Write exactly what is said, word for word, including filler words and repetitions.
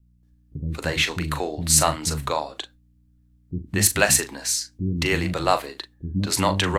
for they shall be called sons of God. This blessedness, dearly beloved, does not derive